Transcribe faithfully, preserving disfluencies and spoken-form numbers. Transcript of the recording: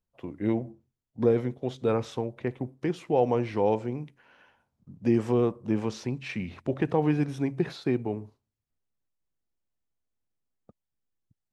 eu levo em consideração o que é que o pessoal mais jovem deva, deva sentir, porque talvez eles nem percebam.